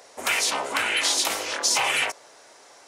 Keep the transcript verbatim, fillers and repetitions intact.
It's a waste. Sorry.